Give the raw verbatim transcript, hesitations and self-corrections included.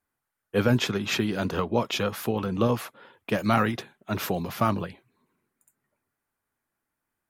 Eventually she and her Watcher fall in love, get married, and form a family.